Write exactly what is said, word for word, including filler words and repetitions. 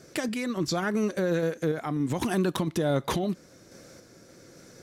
gehen und sagen, äh, äh, am Wochenende kommt der Comte